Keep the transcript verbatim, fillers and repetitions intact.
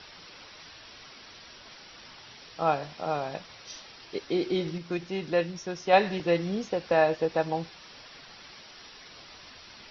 Ouais, ouais, ouais. Et, et- et du côté de la vie sociale, des amis, ça t'a, ça t'a manqué?